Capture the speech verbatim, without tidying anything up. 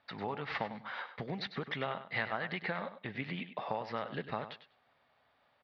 wurde vom Brunsbütteler Heraldiker Willi Horser-Lippert